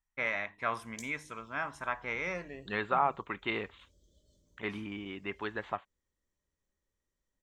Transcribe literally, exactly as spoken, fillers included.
É, que é os ministros, né? Será que é ele? Exato, porque ele, depois dessa